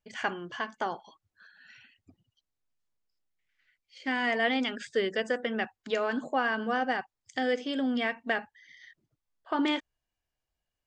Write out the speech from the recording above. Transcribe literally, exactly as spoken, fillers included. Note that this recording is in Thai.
ทำภาคต่อใช่แล้วในหนังสือก็จะเป็นแบบย้อนความว่าแบบเออที่ลุงยักษ์แบบพ่อแม่